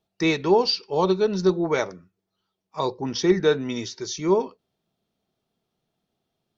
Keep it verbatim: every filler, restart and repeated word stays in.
Té dos òrgans de govern: el Consell d'Administració